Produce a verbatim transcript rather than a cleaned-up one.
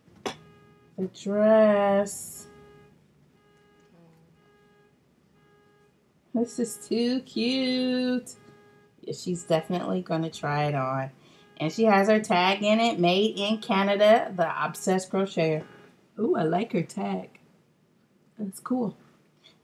the dress. This is too cute. Yeah, she's definitely going to try it on. And she has her tag in it, made in Canada, the Obsessed Crocheter. Ooh, I like her tag. That's cool.